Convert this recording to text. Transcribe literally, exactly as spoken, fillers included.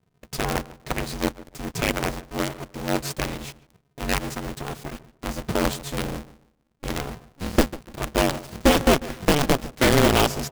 So coming to the, to the table as it were at the world stage and having something to offer, as opposed to, you know, a ball. Everyone else is